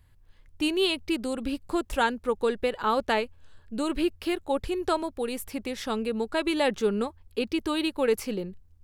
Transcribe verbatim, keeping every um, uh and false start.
তিনি একটি দুর্ভিক্ষ ত্রাণ প্রকল্পের আওতায় দুর্ভিক্ষের কঠিনতম পরিস্থিতির সঙ্গে মোকাবিলার জন্য এটি তৈরি করেছিলেন।